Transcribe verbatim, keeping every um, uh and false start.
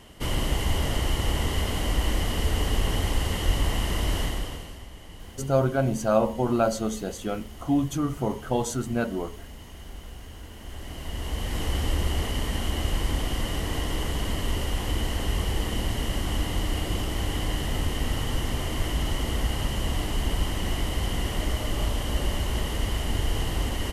Está organizado por la asociación Culture for Causes Network.